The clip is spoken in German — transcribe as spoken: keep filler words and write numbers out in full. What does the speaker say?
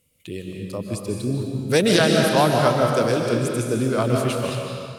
stehen. Und da bist ja du, wenn ich einen fragen kann auf der Welt, dann ist das der liebe Arno Fischbach.